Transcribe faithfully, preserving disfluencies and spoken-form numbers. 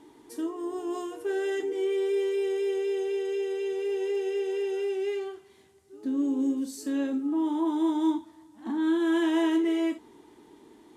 tout venir doucement.